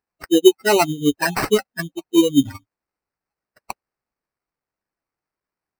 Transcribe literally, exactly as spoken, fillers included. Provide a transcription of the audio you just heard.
Jadi dalam militans anti-kolonial.